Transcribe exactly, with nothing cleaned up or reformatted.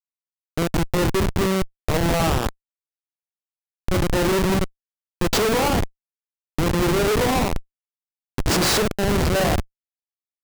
It's a right. When you get it wrong, it's as simple as that.